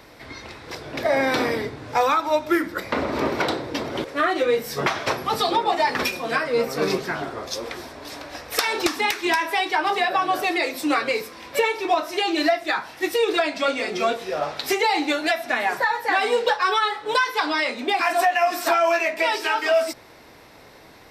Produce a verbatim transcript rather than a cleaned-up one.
Hey, I want to go people. Now you wait. What's on nobody that is now you wait. Thank you, thank you, and thank you. I'm not ever not saying me to mate. Thank you, but today you left here. The thing you don't enjoy, you enjoy. Today you left now. Now you, I'm not. I'm not. I said I was sorry when they catch them.